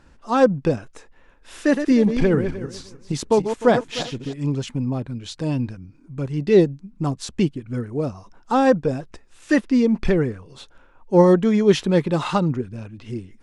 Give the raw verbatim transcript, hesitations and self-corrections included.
I bet fifty Imperials. He spoke French that the Englishman might understand him, but he did not speak it very well. I bet fifty Imperials. Or do you wish to make it a hundred, added he.